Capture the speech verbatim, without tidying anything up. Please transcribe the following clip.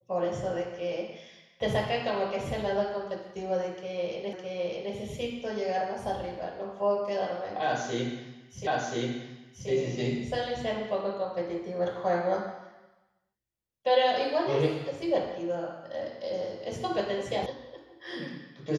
por eso de que te sacan como que ese lado competitivo de que ne que necesito llegar más arriba, no puedo quedarme Ah, aquí. sí. Sí, Ah, sí. Sí, sí, sí, sí. suele ser un poco competitivo el juego. Pero igual Por es ej es divertido, eh eh, es competencia.